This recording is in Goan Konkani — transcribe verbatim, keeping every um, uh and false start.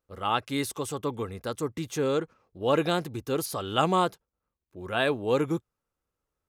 राकेस कसो तो गणिताचो टीचर वर्गांत भितर सरला मात, पुराय वर्ग